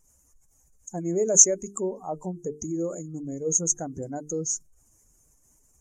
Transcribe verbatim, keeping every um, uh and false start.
A nivel asiático ha competido en numerosos campeonatos